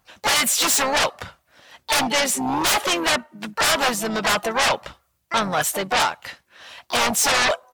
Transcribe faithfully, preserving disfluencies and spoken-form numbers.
but it's just a rope. And there's nothing that bothers them about the rope, unless they buck. And so